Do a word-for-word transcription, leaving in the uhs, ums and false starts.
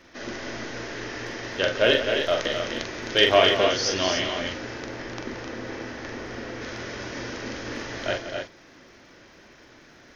Yeah, cut it, cut it. Okay, okay. Very hard because it's annoying. I, I,